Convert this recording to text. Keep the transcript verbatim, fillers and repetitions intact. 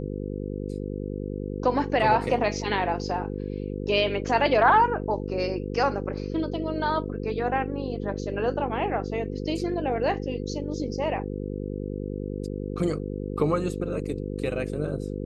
¿Cómo esperabas que... que reaccionara? O sea, ¿que me echara a llorar? ¿O que qué onda? Porque es que no tengo nada por qué llorar ni reaccionar de otra manera. O sea, yo te estoy diciendo la verdad, estoy siendo sincera. Coño, ¿cómo yo esperaba que, que reaccionaras?